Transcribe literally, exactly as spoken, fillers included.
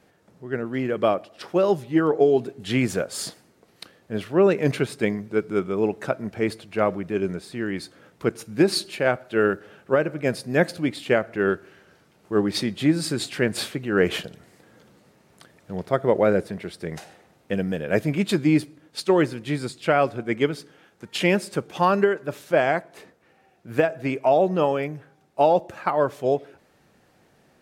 We're going to read about twelve-year-old Jesus. And it's really interesting that the, the little cut and paste job we did in the series puts this chapter right up against next week's chapter where we see Jesus' transfiguration. And we'll talk about why that's interesting in a minute. I think each of these stories of Jesus' childhood, they give us the chance to ponder the fact that the all-knowing, all-powerful,